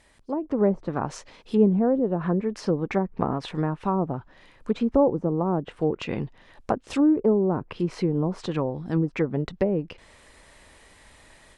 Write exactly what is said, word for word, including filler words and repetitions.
Like the rest of us, he inherited a hundred silver drachmas from our father, which he thought was a large fortune, but through ill luck he soon lost it all, and was driven to beg.